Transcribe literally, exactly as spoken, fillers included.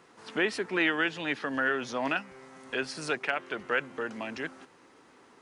It's basically originally from Arizona. This is a captive bred bird, mind you.